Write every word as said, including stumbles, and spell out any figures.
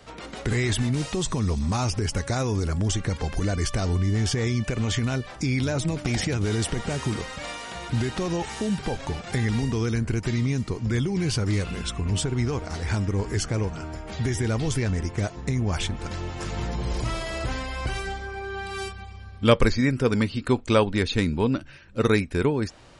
Tres minutos con lo más destacado de la música popular estadounidense e internacional y las noticias del espectáculo. De todo un poco en el mundo del entretenimiento, de lunes a viernes, con un servidor, Alejandro Escalona, desde La Voz de América en Washington. La presidenta de México, Claudia Sheinbaum, reiteró